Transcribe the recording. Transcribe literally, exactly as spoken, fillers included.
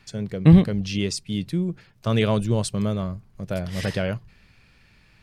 comme, mm-hmm. comme G S P et tout. T'en es rendu en ce moment dans, dans, ta, dans ta carrière?